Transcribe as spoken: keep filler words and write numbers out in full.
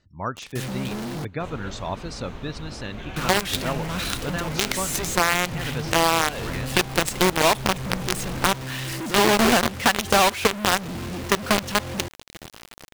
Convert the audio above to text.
March fifteenth, the Governor's Office of Business and Economic Development announced funding cannabis gibt das Ego auch manchmal ein bisschen ab. So kann ich da auch schon mal den Kontakt mit